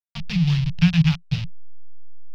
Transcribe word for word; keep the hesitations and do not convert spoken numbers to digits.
something where you kind of have